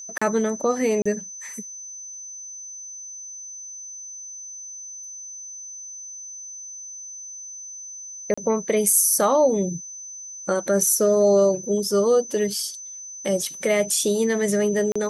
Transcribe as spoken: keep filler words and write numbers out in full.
acabo não correndo. Eu comprei só um. Ela passou alguns outros, é, tipo creatina, mas eu ainda não